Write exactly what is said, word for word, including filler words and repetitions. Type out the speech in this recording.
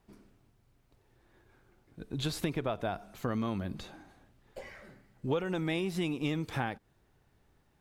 Just think about that for a moment. What an amazing impact